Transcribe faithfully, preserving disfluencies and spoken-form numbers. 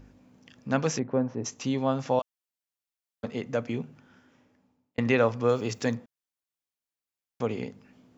Number sequence is T one four eight W and date of birth is twenty forty-eight